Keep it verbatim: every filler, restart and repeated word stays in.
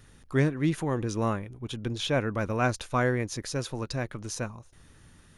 Grant reformed his line, which had been shattered by the last fiery and successful attack of the South.